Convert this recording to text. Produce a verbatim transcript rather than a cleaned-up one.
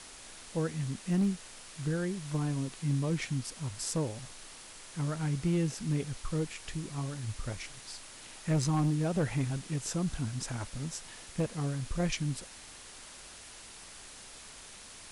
or in any very violent emotions of soul, our ideas may approach to our impressions, as on the other hand it sometimes happens that our impressions